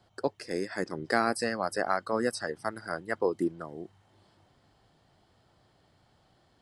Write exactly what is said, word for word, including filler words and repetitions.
屋企係同家姐或者阿哥一齊分享一部電腦